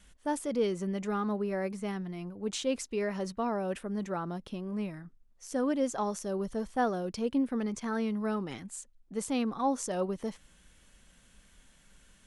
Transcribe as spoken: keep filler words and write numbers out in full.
Thus it is in the drama we are examining, which Shakespeare has borrowed from the drama King Lear. So it is also with Othello, taken from an Italian romance. The same also with the